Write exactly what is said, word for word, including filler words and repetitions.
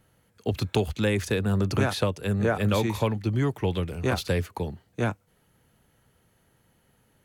op de tocht leefde en aan de druk ja. zat. En, ja, en ook gewoon op de muur klodderde ja. als het even kon. Ja.